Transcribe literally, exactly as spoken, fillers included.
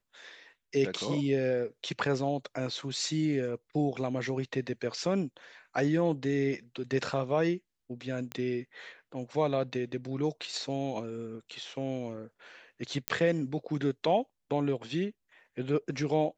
et D'accord. qui, euh, qui présente un souci euh, pour la majorité des personnes ayant des, de- des travails ou bien des, donc voilà, des, des boulots qui sont, euh, qui sont euh, et qui prennent beaucoup de temps dans leur vie et de- durant